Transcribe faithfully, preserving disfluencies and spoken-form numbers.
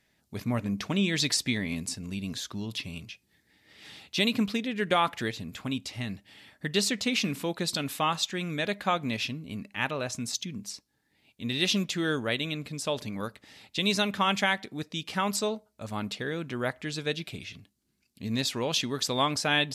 with more than twenty years' experience in leading school change. Jenny completed her doctorate in twenty ten. Her dissertation focused on fostering metacognition in adolescent students. In addition to her writing and consulting work, Jenny is on contract with the Council of Ontario Directors of Education. In this role, she works alongside